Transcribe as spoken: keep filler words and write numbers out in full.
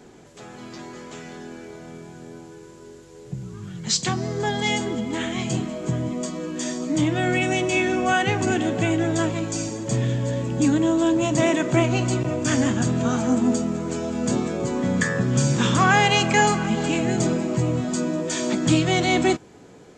I stumble in the night, never really knew what it would have been like. You were no longer there to break my love fall. The heartache over you, I gave it everything.